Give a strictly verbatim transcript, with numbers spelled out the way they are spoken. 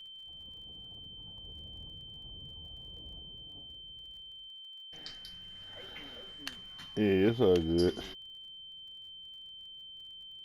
Yeah, it's all good.